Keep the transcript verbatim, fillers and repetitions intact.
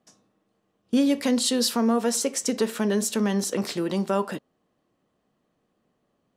Here you can choose from over sixty different instruments, including vocals.